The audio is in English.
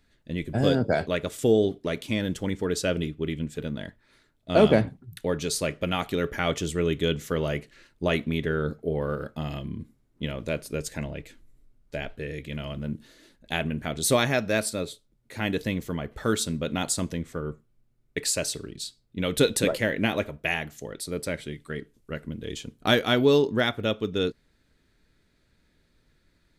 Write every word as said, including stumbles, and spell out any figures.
and you could put uh, okay. like a full like Canon twenty-four to seventy would even fit in there. Um, okay. Or just like binocular pouch is really good for like light meter or, um, you know, that's, that's kind of like that big, you know, and then admin pouches. So I had that stuff kind of thing for my person, but not something for accessories, you know, to, to right. carry, not like a bag for it. So that's actually a great recommendation. I, I will wrap it up with the